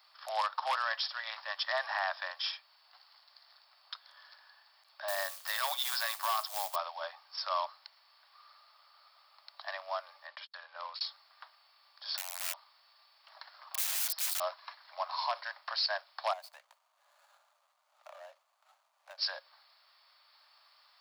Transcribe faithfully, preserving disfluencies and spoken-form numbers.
for quarter inch, three eighths inch, and half inch. And they don't use any bronze wool, by the way, so anyone interested in those, just so you know. one hundred percent plastic. Alright, that's it.